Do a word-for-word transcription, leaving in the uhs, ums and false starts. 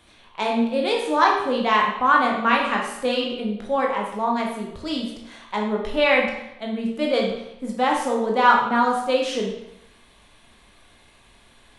and it is likely that Bonnet might have stayed in port as long as he pleased and repaired and refitted his vessel without molestation.